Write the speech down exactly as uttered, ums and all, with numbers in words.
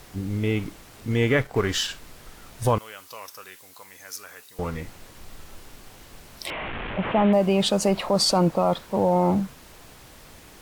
még, még ekkor is van olyan tartalékunk, amihez lehet nyúlni. A szenvedés az egy hosszantartó